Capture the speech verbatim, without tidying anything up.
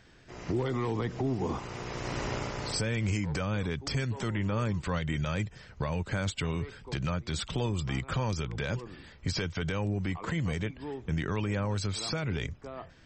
Pueblo de Cuba. Saying he died at ten thirty-nine Friday night, Raul Castro did not disclose the cause of death. He said Fidel will be cremated in the early hours of Saturday.